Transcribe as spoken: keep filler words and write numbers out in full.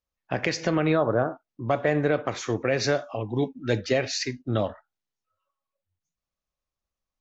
Aquesta maniobra va prendre per sorpresa el grup d'Exèrcit Nord.